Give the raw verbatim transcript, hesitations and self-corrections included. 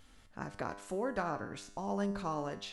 I've got four daughters, all in college.